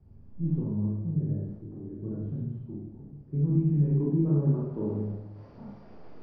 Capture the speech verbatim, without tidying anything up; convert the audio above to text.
Vi sono alcuni resti con decorazioni in stucco che in origine ricoprivano il mattone.